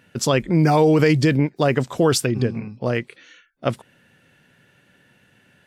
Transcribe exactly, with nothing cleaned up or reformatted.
It's like, no, they didn't. Like, of course they didn't. Mm-hmm. Like, of